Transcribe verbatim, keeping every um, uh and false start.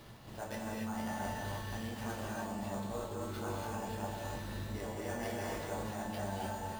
จะเป็นอะไรใหม่นะครับอันนี้ทางทางขอโทษด้วยครับเดี๋ยวยังไงเราจะ